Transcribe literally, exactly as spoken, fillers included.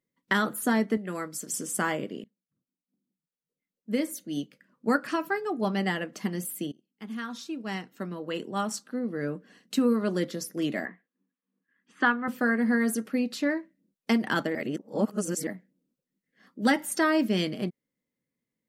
outside the norms of society. This week, we're covering a woman out of Tennessee and how she went from a weight loss guru to a religious leader. Some refer to her as a preacher, and others. Let's dive in and